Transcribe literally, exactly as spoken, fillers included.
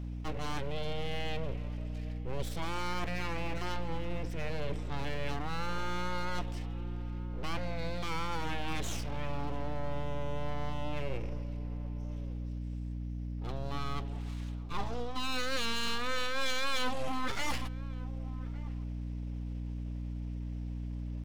آمين يسارع لهم في الخيرات بل لا يشعرون. الله الله